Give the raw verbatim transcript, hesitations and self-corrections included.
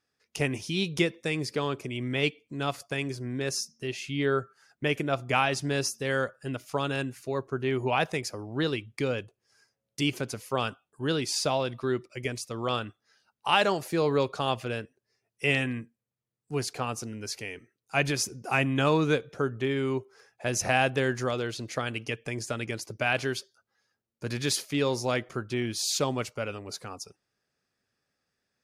Can he get things going? Can he make enough things miss this year, make enough guys miss there in the front end for Purdue, who I think is a really good defensive front, really solid group against the run? I don't feel real confident in Wisconsin in this game. I just, I know that Purdue has had their druthers in trying to get things done against the Badgers, but it just feels like Purdue's so much better than Wisconsin.